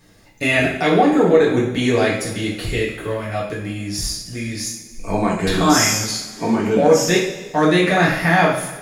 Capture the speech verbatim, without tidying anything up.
And I wonder what it would be like to be a kid growing up in these these oh my goodness. times. Oh my goodness. Are they, are they going to have